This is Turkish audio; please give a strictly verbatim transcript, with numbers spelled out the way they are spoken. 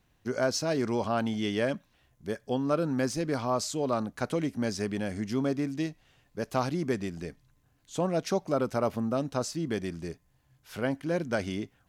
rü'esâ-i ruhaniyeye ve onların mezhebi hası olan Katolik mezhebine hücum edildi ve tahrip edildi. Sonra çokları tarafından tasvip edildi. Frankler dahi